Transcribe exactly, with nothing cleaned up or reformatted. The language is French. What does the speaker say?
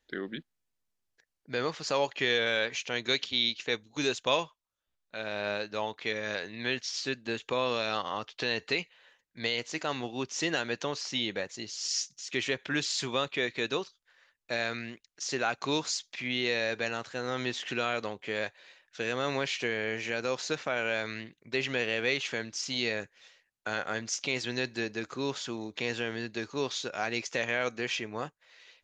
tes hobbies? Ben moi, il faut savoir que euh, je suis un gars qui, qui fait beaucoup de sport. Euh, donc, euh, une multitude de sports euh, en, en toute honnêteté. Mais tu sais, comme routine, admettons, si, ben, tu sais, si- ce que je fais plus souvent que, que d'autres, euh, c'est la course, puis euh, ben, l'entraînement musculaire. Donc, euh, vraiment, moi, je te- j'adore ça faire. Euh, dès que je me réveille, je fais un petit, euh, un, un petit quinze minutes de, de course ou quinze vingt minutes de course à l'extérieur de chez moi.